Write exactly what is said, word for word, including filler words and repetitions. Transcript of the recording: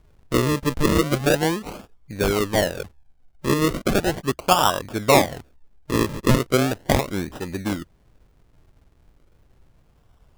When you prepare the brothers, they are love. When you establish the tribes of love, it is anything the partners in the group.